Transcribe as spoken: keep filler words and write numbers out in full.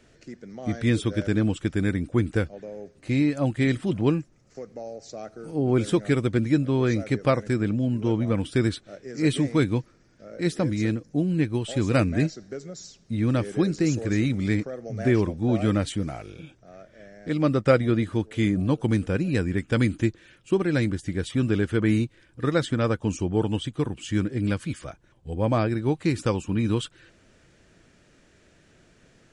Y pienso que tenemos que tener en cuenta que, aunque el fútbol o el soccer, dependiendo en qué parte del mundo vivan ustedes, es un juego, es también un negocio grande y una fuente increíble de orgullo nacional. El mandatario dijo que no comentaría directamente sobre la investigación del F B I relacionada con sobornos y corrupción en la FIFA. Obama agregó que Estados Unidos